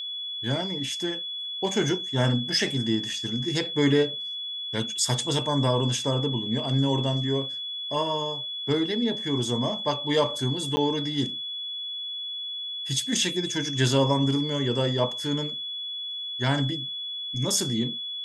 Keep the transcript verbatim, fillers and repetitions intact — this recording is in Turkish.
Yani işte o çocuk yani bu şekilde yetiştirildi. Hep böyle ya saçma sapan davranışlarda bulunuyor. Anne oradan diyor, aa böyle mi yapıyoruz ama? Bak bu yaptığımız doğru değil. Hiçbir şekilde çocuk cezalandırılmıyor ya da yaptığının yani bir nasıl diyeyim?